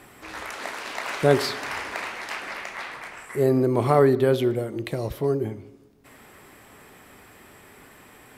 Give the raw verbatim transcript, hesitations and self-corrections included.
Thanks. In the Mojave Desert out in California,